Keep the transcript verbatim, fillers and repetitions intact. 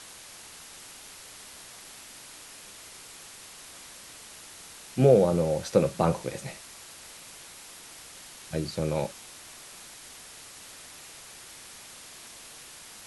もうあの、首都のバンコクですね。最初の